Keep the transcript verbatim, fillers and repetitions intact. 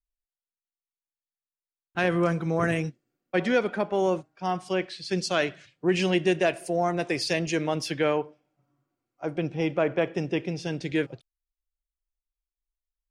Hi, everyone. Good morning. I do have a couple of conflicts. Since I originally did that form that they send you months ago, I've been paid by Becton Dickinson to give a